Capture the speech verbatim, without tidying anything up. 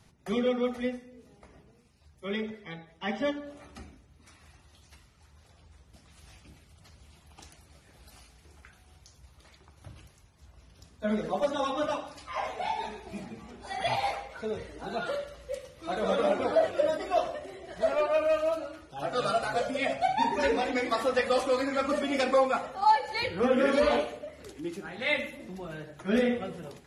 Roll, roll, roll, please. Rolling and action. चलो वापस लाओ वापस लाओ चलो आजा हटो हटो हटो हटो ज़्यादा ताकत नहीं है भाई मेरी मसल एग्जॉस्ट हो गई तो मैं कुछ भी नहीं कर पाऊंगा नीचे साइलेंट तुम